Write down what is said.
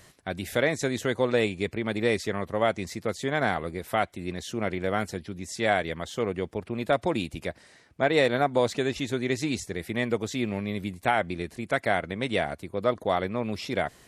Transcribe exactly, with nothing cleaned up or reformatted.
A differenza di suoi colleghi che prima di lei si erano trovati in situazioni analoghe, fatti di nessuna rilevanza giudiziaria ma solo di opportunità politica, Maria Elena Boschi ha deciso di resistere, finendo così in un inevitabile tritacarne mediatico dal quale non uscirà.